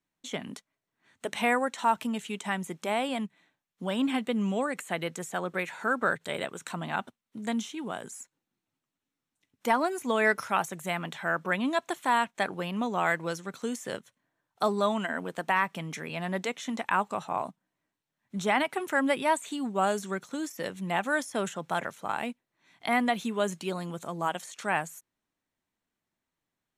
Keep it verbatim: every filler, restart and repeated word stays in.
The pair were talking a few times a day, and Wayne had been more excited to celebrate her birthday that was coming up than she was. Dellen's lawyer cross-examined her, bringing up the fact that Wayne Millard was reclusive, a loner with a back injury and an addiction to alcohol. Janet confirmed that yes, he was reclusive, never a social butterfly, and that he was dealing with a lot of stress.